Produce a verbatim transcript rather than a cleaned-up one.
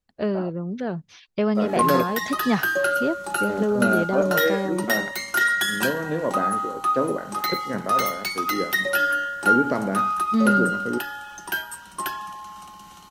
Ừ đúng rồi. Em qua nghe Ờ, cho bạn nên là nói thích nhờ. Khiếp, cái lương gì mà đâu có mà thể cao. mà nếu nếu mà bạn của cháu của bạn thích ngành đó rồi á, thì bây giờ phải quyết tâm đã, ở Ừ. trường phải quyết